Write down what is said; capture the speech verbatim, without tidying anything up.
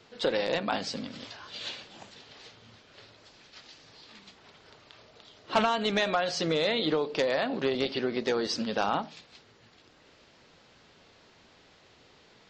칠 절의 말씀입니다. 하나님의 말씀이 이렇게 우리에게 기록이 되어 있습니다.